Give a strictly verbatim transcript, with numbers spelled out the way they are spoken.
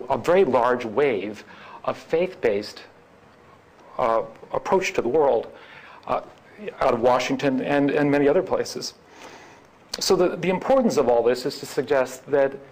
a very large wave of faith-based uh, approach to the world uh, out of Washington and, and many other places. So the, the importance of all this is to suggest that